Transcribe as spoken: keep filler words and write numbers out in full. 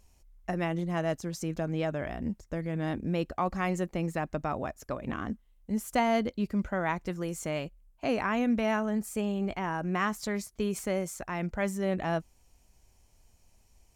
imagine how that's received on the other end. They're going to make all kinds of things up about what's going on. Instead, you can proactively say, hey, I am balancing a master's thesis. I'm president of